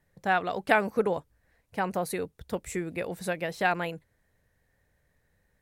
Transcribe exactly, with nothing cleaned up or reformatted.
tävla och kanske då kan ta sig upp topp tjugo och försöka tjäna in